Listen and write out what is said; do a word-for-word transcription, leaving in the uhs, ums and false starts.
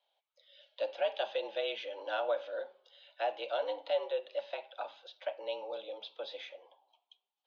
The threat of invasion, however, had the unintended effect of threatening William's position.